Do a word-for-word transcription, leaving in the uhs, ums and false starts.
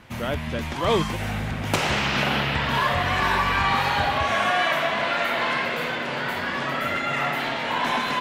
Drive, set, throws.